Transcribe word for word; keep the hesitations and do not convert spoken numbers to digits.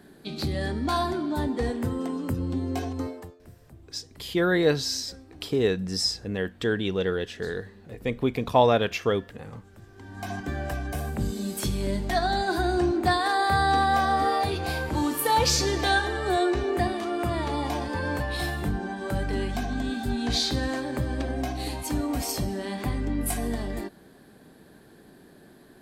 Curious kids and their dirty literature. I think we can call that a trope now.